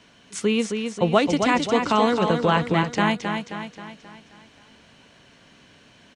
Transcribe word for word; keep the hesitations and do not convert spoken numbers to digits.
sleeves, a white detachable collar with a black necktie.